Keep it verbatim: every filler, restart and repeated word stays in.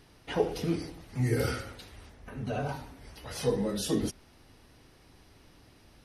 helped him. Yeah. And uh, I thought I might have